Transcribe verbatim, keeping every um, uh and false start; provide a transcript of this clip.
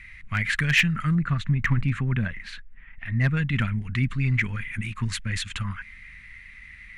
My excursion only cost me twenty-four days, and never did I more deeply enjoy an equal space of time.